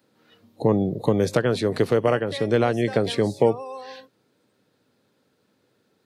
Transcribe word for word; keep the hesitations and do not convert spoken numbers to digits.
con, con esta canción que fue para Canción del Año y Canción Pop.